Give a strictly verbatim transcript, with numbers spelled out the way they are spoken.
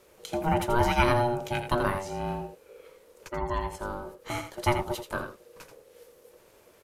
기분을 좋아지게 하는 게 있단 말이지. 남자에서 더 잘해보고 싶다.